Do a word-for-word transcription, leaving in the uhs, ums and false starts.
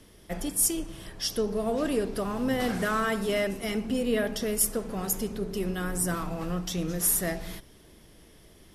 etici, što govori o tome da je empirija često konstitutivna za ono čime se